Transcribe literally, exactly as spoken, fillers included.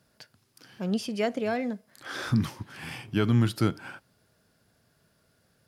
Они сидят реально. Ну, я думаю, что